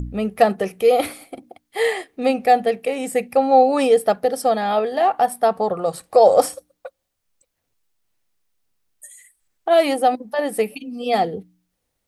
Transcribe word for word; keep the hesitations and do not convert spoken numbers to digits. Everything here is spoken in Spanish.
Me encanta el que, me encanta el que dice como, uy, esta persona habla hasta por los codos. Ay, esa me parece genial.